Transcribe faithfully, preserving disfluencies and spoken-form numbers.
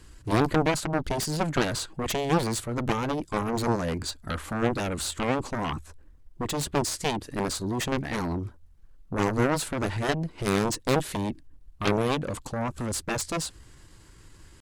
The incombustible pieces of dress, which he uses for the body, arms, and legs, are formed out of strong cloth, which has been steeped in a solution of alum, while those for the head, hands, and feet are made of cloth of asbestos,